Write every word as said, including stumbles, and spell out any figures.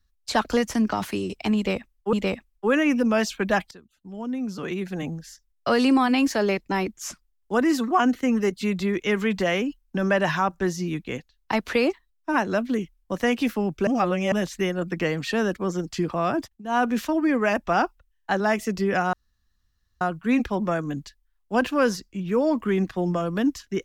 Chocolates and coffee, any day, any day. When are you the most productive, mornings or evenings? Early mornings or late nights. What is one thing that you do every day, no matter how busy you get? I pray. Ah, lovely. Well, thank you for playing along. That's the end of the game show. That wasn't too hard. Now, before we wrap up, I'd like to do our, our green pill moment. What was your green pill moment, the